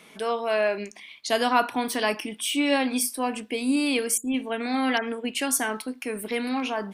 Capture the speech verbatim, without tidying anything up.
J'adore, euh, j'adore apprendre sur la culture, l'histoire du pays et aussi vraiment la nourriture, c'est un truc que vraiment j'adore.